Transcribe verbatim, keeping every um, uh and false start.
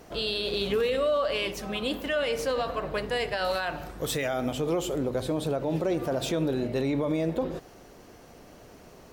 Y, y luego el suministro, eso va por cuenta de cada hogar. O sea, nosotros lo que hacemos es la compra e instalación del, del equipamiento.